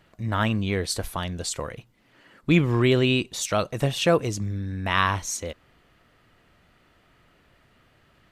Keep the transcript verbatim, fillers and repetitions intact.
nine years to find the story. We really struggle. The show is massive.